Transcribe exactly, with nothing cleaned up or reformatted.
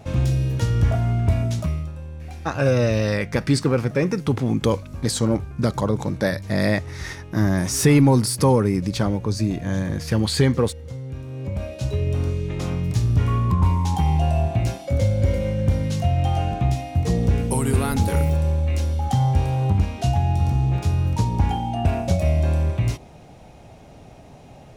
Ah, eh, capisco perfettamente il tuo punto e sono d'accordo con te. È eh, same old story, diciamo così. Eh, siamo sempre Oriolander.